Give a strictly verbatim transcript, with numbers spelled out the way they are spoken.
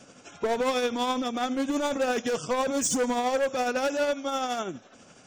بابا امام من میدونم رگ خواب شما رو بلدم من.